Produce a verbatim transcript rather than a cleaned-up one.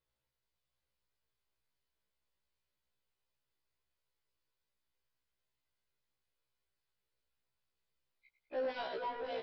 La, la de